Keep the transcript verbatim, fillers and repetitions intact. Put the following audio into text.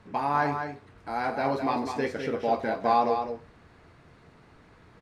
Bye. Uh, that was my mistake. I should have bought that bottle.